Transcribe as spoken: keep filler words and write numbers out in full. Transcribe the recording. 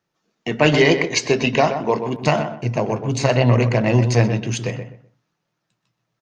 Epaileek estetika, gorputza eta gorputzaren oreka neurtzen dituzte.